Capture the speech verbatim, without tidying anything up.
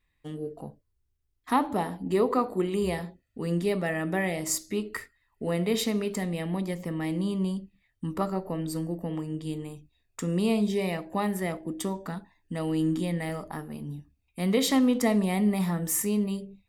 mzunguko. Hapa geuka kulia uingie barabara ya Speke, uendeshe mita mia moja themanini mpaka kwa mzunguko mwingine. Tumia njia ya kwanza ya kutoka na uingie Nile Avenue. Endesha mita mia nne hamsini